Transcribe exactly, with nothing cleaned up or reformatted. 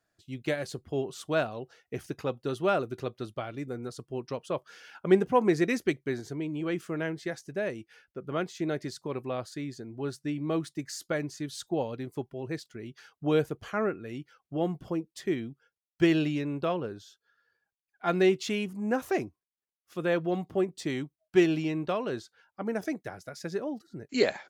You get a support swell if the club does well. If the club does badly, then the support drops off. I mean, the problem is it is big business. I mean, UEFA announced yesterday that the Manchester United squad of last season was the most expensive squad in football history, worth apparently one point two billion dollars. And they achieved nothing for their one point two billion dollars. I mean, I think, Daz, that says it all, doesn't it? Yeah,